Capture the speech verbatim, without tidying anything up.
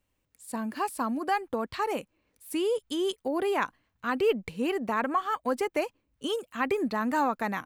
ᱥᱟᱸᱜᱷᱟ ᱥᱟᱹᱢᱩᱫᱟᱱ ᱴᱚᱴᱷᱟ ᱨᱮ ᱥᱤ E O ᱨᱮᱭᱟᱜ ᱟᱹᱰᱤ ᱰᱷᱮᱨ ᱫᱟᱨᱢᱟᱦᱟ ᱚᱡᱮᱛᱮ ᱤᱧ ᱟᱹᱰᱤᱧ ᱨᱟᱸᱜᱟᱣ ᱟᱠᱟᱱᱟ ᱾